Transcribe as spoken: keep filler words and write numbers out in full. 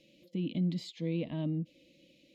the industry um,